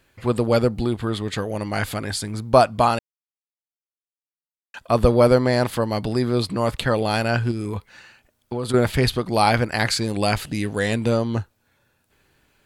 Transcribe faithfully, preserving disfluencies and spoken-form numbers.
with the weather bloopers, which are one of my funniest things. But Bonnie, uh, the weatherman from, I believe it was North Carolina, who was doing a Facebook Live and accidentally left the random